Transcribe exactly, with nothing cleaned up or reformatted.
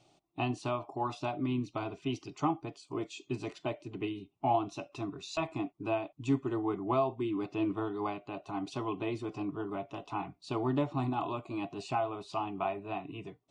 And so, of course, that means by the Feast of Trumpets, which is expected to be on September second, that Jupiter would well be within Virgo at that time, several days within Virgo at that time. So we're definitely not looking at the Shiloh sign by then either.